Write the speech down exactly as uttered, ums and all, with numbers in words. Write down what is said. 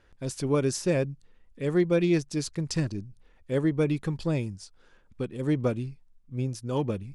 As to what is said, everybody is discontented, everybody complains, but everybody means nobody.